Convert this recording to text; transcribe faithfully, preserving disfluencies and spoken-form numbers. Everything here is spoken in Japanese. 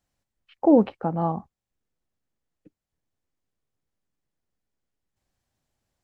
飛行機かな。